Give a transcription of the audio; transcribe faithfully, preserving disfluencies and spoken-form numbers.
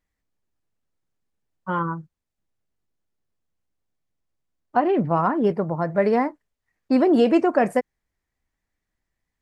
हाँ। अरे वाह, ये तो बहुत बढ़िया है। इवन ये भी तो कर सकते।